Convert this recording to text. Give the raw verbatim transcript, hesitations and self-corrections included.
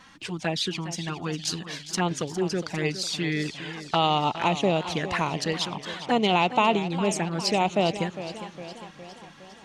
住在市中心的位置，这样走路就可以去呃埃菲尔铁塔这种。那你来巴黎，你会想着去埃菲尔铁塔？